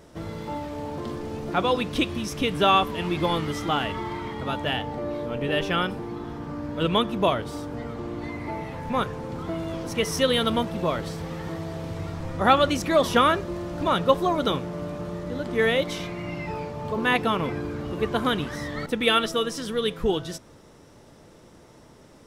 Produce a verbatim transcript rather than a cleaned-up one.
How about we kick these kids off and we go on the slide? How about that? You wanna do that, Sean? Or the monkey bars? Come on. Let's get silly on the monkey bars. Or how about these girls, Sean? Come on, go flirt with them. They look your age. Go mac on them. Go get the honeys. To be honest, though, this is really cool. Just